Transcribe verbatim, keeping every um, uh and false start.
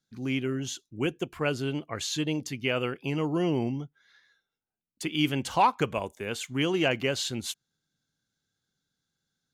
leaders with the president are sitting together in a room to even talk about this, really, I guess, since